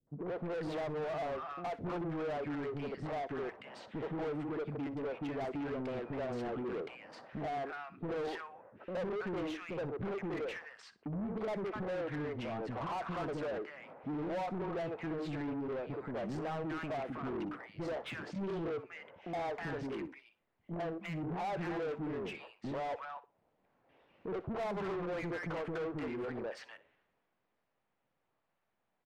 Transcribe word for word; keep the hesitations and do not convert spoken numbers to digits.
This level of utmost accuracy and accurateness before we get to be directed out D N A planning ideas. Um, so, let me show you a picture this. You get the pleasure engine, it's a hot summer day. You're walking down the street, you're at ninety-five degrees, just humid as can be. And you have your blue jeans. Well, it's probably more difficult to do, you're listening.